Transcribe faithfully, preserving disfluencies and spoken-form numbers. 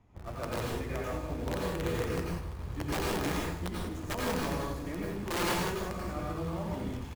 através da integração com o código de desenvolvimento e são relacionamentos que são relacionados normalmente.